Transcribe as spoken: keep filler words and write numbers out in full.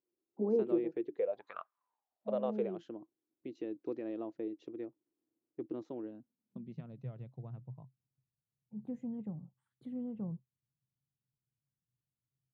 三刀运费就给了就给了，不能浪费粮食嘛，并且多点了也浪费，吃不掉，又不能送人，送冰箱里第二天口感还不好。就是那种就是那种